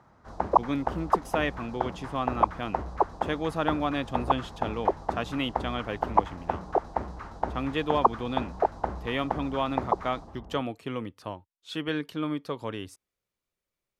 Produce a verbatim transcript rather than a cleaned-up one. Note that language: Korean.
북은 킹 특사의 방북을 취소하는 한편 최고사령관의 전선 시찰로 자신의 입장을 밝힌 것입니다. 장제도와 무도는 대연 평도와는 각각 육 점 오 킬로미터, 십일 킬로미터 거리에 있습니다.